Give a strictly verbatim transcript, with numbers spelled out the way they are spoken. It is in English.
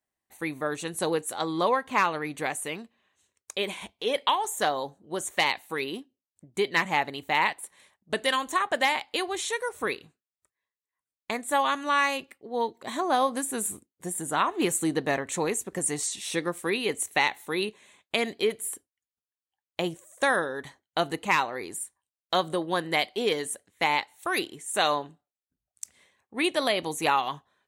fat-free version. So it's a lower calorie dressing. It, it also was fat-free, did not have any fats. But then on top of that, it was sugar-free. And so I'm like, well, hello, this is, this is obviously the better choice because it's sugar-free, it's fat-free, and it's a third of the calories of the one that is fat-free. So read the labels, y'all.